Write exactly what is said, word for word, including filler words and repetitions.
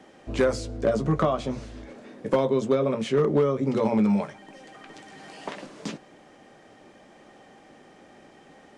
Just as a precaution, if all goes well, and I'm sure it will, he can go home in the morning.